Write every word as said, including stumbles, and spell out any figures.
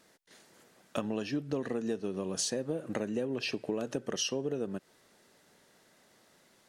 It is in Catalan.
Amb l'ajut del ratllador de la ceba ratlleu la xocolata per sobre de manera